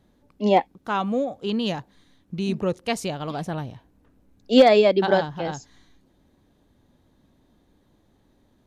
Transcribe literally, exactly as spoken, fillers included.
Iya. Kamu ini ya di broadcast ya kalau nggak salah ya? Iya iya di broadcast. Ha, ha, ha.